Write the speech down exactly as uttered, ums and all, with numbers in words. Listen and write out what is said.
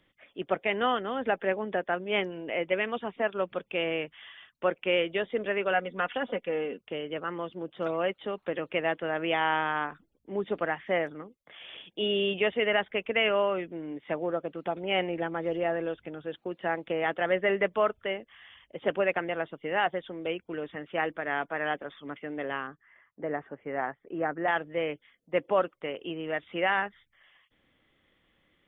¿Y por qué no, no? Es la pregunta también. Eh, debemos hacerlo porque porque yo siempre digo la misma frase, que, que llevamos mucho hecho, pero queda todavía mucho por hacer, ¿no? Y yo soy de las que creo, seguro que tú también y la mayoría de los que nos escuchan, que a través del deporte se puede cambiar la sociedad. Es un vehículo esencial para, para la transformación de la, de la sociedad. Y hablar de deporte y diversidad